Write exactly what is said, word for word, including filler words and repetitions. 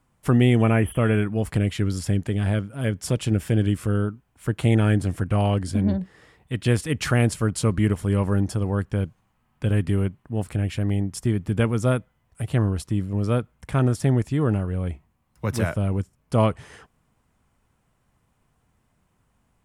for me, when I started at Wolf Connection, it was the same thing. I have I have such an affinity for, for canines and for dogs, and mm-hmm. it just it transferred so beautifully over into the work that, that I do at Wolf Connection. I mean, Steve, did that was that I can't remember, Steve. Was that kind of the same with you or not really? What's with, that? Uh, with dog.